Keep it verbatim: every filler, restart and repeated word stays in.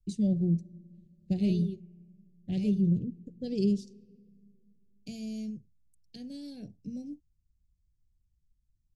مش موجودة. فحلو. طيب عجبني. أيوه. انت تختاري ايه؟ آم، أنا ممكن